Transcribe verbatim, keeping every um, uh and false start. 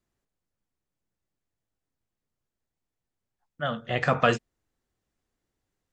Não, é capaz